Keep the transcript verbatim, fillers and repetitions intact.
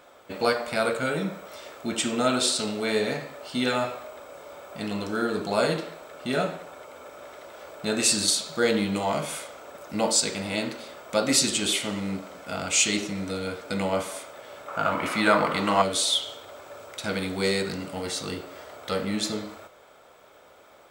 Black powder coating, which you'll notice some wear here and on the rear of the blade here. Now this is brand new knife, not second hand, but this is just from uh, sheathing the, the knife. Um, if you don't want your knives to have any wear, then obviously don't use them.